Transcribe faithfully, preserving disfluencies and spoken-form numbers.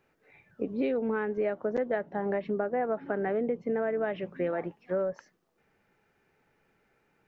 Ibyo uyu muhanzi yakoze byatangaje imbaga y'abafana be ndetse n'abari baje kureba Rick Ross